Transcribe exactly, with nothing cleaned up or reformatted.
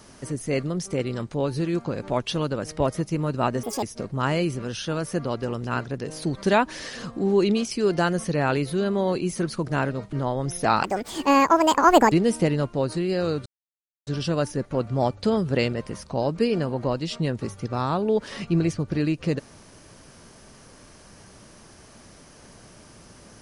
dvadeset sedmom Sterinom pozorju koje je počelo, da vas podsjetimo, dvadeset šestog maja i završava se dodelom nagrade sutra. U emisiju danas realizujemo iz Srpskog narodnog Novom Sadu. Ove godine Sterino pozorje održava se pod moto Vreme teskobe i na ovogodišnjem festivalu imali smo prilike da